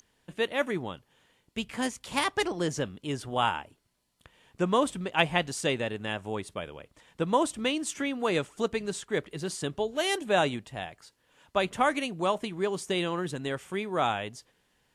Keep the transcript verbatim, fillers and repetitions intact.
benefit everyone. Because capitalism is why. The most, I had to say that in that voice, by the way. The most mainstream way of flipping the script is a simple land value tax. By targeting wealthy real estate owners and their free rides,